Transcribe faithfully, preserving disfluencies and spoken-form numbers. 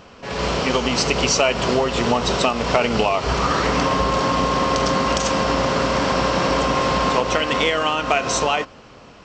It'll be sticky side towards you once it's on the cutting block. So I'll turn the air on by the slide.